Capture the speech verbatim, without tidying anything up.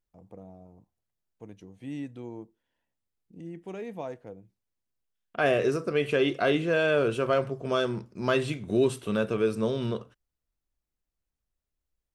pra fone de ouvido e por aí vai, cara. Ah, é, exatamente. Aí, aí já, já vai um pouco mais, mais de gosto, né? Talvez não.